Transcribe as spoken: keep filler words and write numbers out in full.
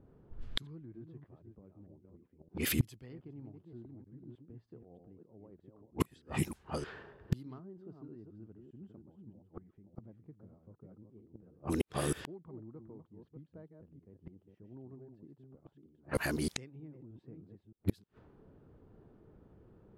Du har lyttet til Kvartibolden Morgenbriefing. Vi er tilbage igen i morgen tidlig med byens bedste overblik over F C K. Vi er meget interesserede i at vide, hvad du synes om vores morgenbriefing, og hvad vi kan gøre for at gøre den endnu bedre. Brug et par minutter på at give os feedback. Der ligger et link i shownoterne til et spørgsmål. Den her udsendelse